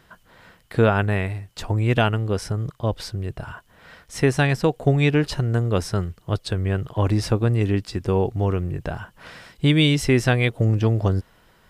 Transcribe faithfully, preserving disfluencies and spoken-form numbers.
그 안에 정의라는 것은 없습니다. 세상에서 공의를 찾는 것은 어쩌면 어리석은 일일지도 모릅니다. 이미 이 세상의 공중권